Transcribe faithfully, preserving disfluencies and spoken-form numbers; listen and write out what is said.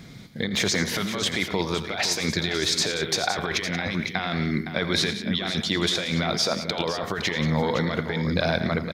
Interesting. For most people, the best thing to do is to, to average in. I think um, it was it Yannick, you were saying that's that dollar averaging, or it might have been uh, it might have been